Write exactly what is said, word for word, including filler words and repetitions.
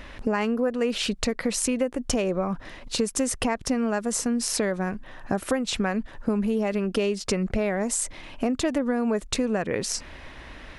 Languidly she took her seat at the table, just as Captain Levison's servant, a Frenchman whom he had engaged in Paris, entered the room with two letters.